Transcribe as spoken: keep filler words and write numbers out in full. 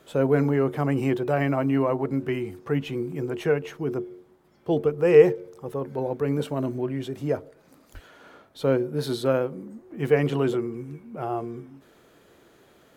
So when we were coming here today and I knew I wouldn't be preaching in the church with a pulpit there, I thought, well, I'll bring this one and we'll use it here. So this is uh, evangelism um,